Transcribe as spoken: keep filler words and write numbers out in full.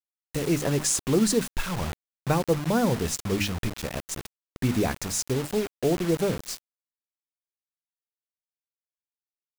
There is an explosive power about the mildest motion picture exit, be the actor skillful or the reverse.